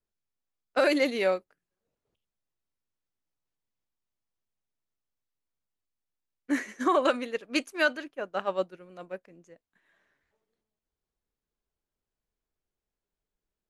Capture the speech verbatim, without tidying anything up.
Öyleli yok. Olabilir. Bitmiyordur ki o da hava durumuna bakınca.